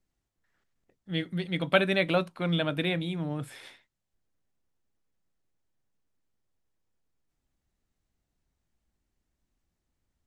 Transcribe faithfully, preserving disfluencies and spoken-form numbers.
Mi, mi, mi compadre tiene a Cloud con la materia de mimos.